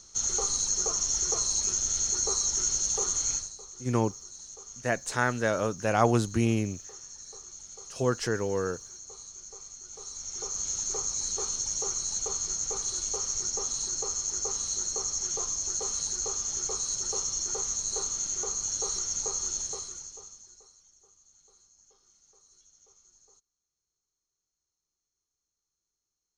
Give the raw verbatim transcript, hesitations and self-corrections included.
you know, that time that uh, that I was being tortured or